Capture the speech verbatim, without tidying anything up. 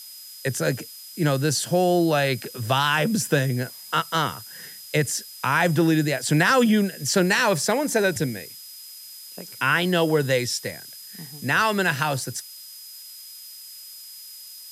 It's like, you know, this whole like vibes thing. Uh-uh. It's, I've deleted the app. So now you, so now if someone said that to me, like, I know where they stand. Mm-hmm. Now I'm in a house that's